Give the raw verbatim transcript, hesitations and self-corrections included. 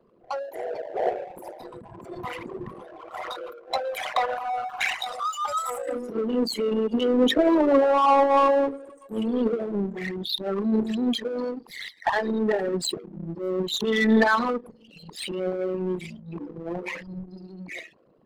你去听说你人的深处看的全都是那鬼却迷人。